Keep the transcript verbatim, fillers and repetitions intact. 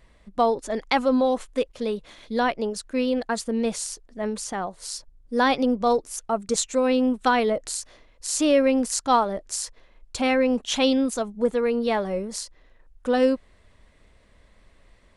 bolt and ever more thickly, lightnings green as the mists themselves. Lightning bolts of destroying violets, searing scarlets, tearing chains of withering yellows, glow